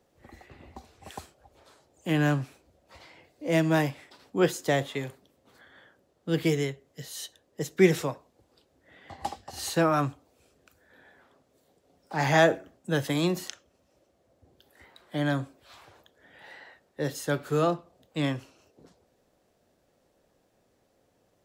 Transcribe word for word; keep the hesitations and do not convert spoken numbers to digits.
And um, and my wish statue. Look at it. It's it's beautiful. So um, I had the things, and um, it's so cool, and